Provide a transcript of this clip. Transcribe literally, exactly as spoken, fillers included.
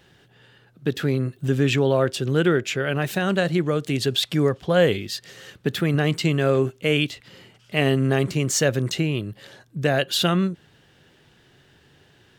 between the visual arts and literature. And I found out he wrote these obscure plays between nineteen oh eight and nineteen seventeen that some